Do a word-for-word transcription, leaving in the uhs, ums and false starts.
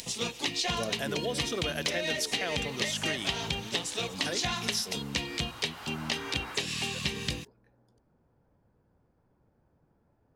And there was a sort of attendance count on the screen. And it, it's...